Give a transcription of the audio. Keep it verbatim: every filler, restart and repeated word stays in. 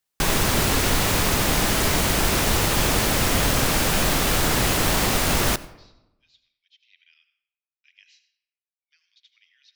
This one, which came out, I guess, almost twenty years ago.